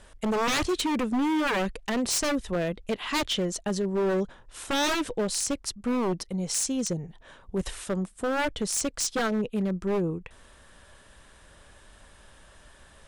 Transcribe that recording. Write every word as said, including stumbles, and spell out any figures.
In the latitude of New York and southward, it hatches, as a rule, five or six broods in a season, with from four to six young in a brood.